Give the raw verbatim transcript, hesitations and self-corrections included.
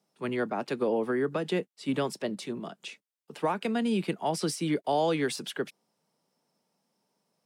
when you're about to go over your budget so you don't spend too much. With Rocket Money, you can also see all your subscriptions.